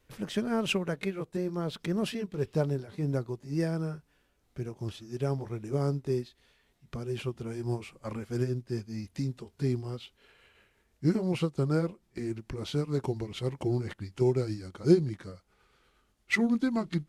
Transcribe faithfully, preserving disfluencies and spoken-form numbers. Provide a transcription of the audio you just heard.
reflexionar sobre aquellos temas que no siempre están en la agenda cotidiana, pero consideramos relevantes, y para eso traemos a referentes de distintos temas. Y hoy vamos a tener el placer de conversar con una escritora y académica sobre un tema que